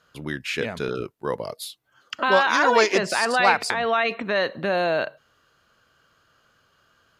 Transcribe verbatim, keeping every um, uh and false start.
weird shit yeah. to robots. Uh, well, I like way, this. I like. I like that the